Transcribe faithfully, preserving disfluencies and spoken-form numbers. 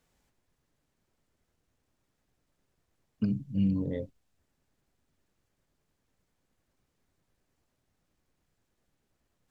Mm-mm, ya.